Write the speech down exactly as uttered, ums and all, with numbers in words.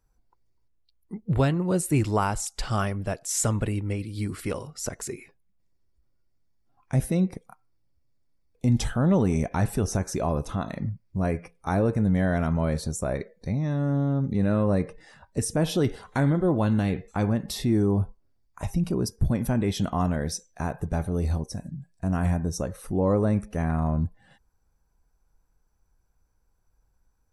When was the last time that somebody made you feel sexy? I think internally, I feel sexy all the time. Like, I look in the mirror and I'm always just like, damn, you know, like, especially, I remember one night I went to, I think it was Point Foundation Honors at the Beverly Hilton. And I had this like floor length gown.